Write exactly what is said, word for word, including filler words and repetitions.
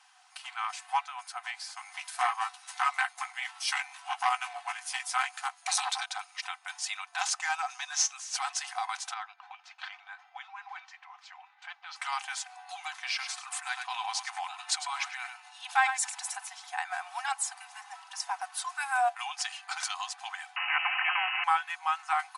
China Sporte unterwegs, so ein Mietfahrrad. Da merkt man, wie schön urbane Mobilität sein kann. Gesundheit tanken statt Benzin und das gerne an mindestens zwanzig Arbeitstagen. Und Sie kriegen eine Win-Win-Win-Situation. Fitness gratis, umweltgeschützt und vielleicht auch noch was gewonnen. Zum Beispiel E-Bikes gibt es tatsächlich einmal im Monat zu gewinnen. Dann gibt es Fahrradzubehör. Lohnt sich, also ausprobieren. Mal nebenan sagen,